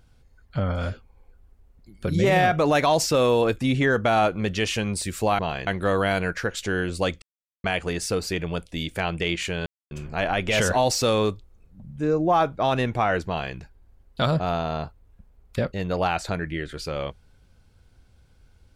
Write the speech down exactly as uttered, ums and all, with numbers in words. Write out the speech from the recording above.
Uh, but yeah, not. But like also, if you hear about magicians who fly and grow around or tricksters, like automatically associated with the Foundation, I, I guess sure. also the lot on Empire's mind. Uh-huh. Uh, yep. In the last hundred years or so.